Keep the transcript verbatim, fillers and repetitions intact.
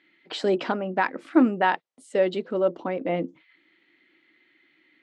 Actually coming back from that surgical appointment,